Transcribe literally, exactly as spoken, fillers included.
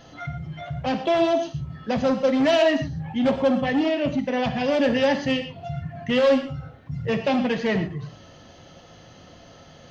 a todas las autoridades y los compañeros y trabajadores de ACE que hoy están presentes.